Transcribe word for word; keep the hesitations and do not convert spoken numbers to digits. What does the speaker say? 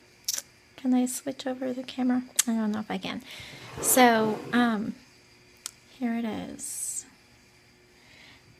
Can I switch over the camera? I don't know if I can. So, um, here it is.